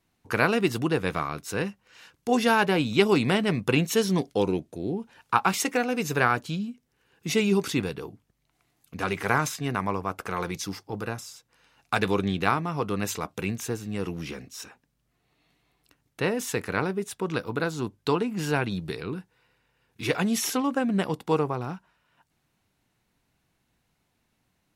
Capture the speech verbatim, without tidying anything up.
Kralevic bude ve válce, požádají jeho jménem princeznu o ruku a až se Kralevic vrátí, že ji ho přivedou. Dali krásně namalovat Kralevicův obraz a dvorní dáma ho donesla princezně Růžence. Té se Kralevic podle obrazu tolik zalíbil, že ani slovem neodporovala